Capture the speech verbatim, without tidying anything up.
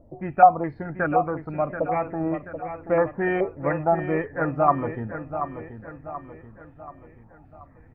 ਕੀਤਾ ਅਮਰੀਕ ਸਿੰਘ ਢਿੱਲੋਂ ਦੇ ਸਮਰਥਕਾਂ ਤੇ ਪੈਸੇ ਵੰਡਣ ਦੇ ਇਲਜ਼ਾਮ ਲੱਗੇ।